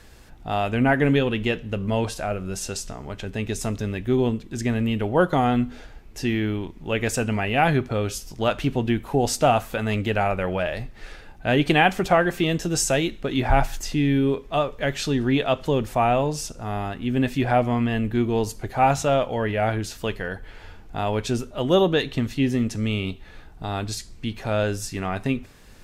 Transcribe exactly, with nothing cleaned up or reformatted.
uh, they're not going to be able to get the most out of the system, which I think is something that Google is going to need to work on to, like I said in my Yahoo post, let people do cool stuff and then get out of their way. Uh, you can add photography into the site, but you have to uh, actually re-upload files, uh, even if you have them in Google's Picasa or Yahoo's Flickr, uh, which is a little bit confusing to me, uh, just because, you know, I think